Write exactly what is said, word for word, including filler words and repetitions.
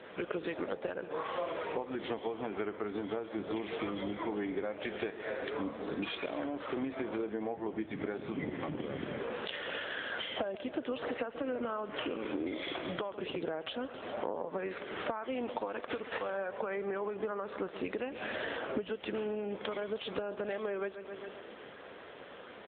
ukoliko igra na terenu. Odlično poznate reprezentacije Turske i njihove igračice. Šta ono što mislite da bi moglo biti presudno? Ekipa Turske je sastavljena od dobrih igrača. Fali im korektor koja im je uvijek bila nosilac igre. Međutim, to ne znači da nemaju već